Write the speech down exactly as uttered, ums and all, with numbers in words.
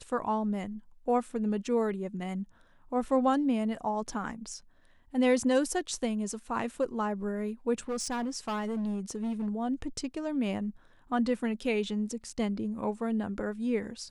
for all men, or for the majority of men, or for one man at all times. And there is no such thing as a five-foot library which will satisfy the needs of even one particular man on different occasions extending over a number of years.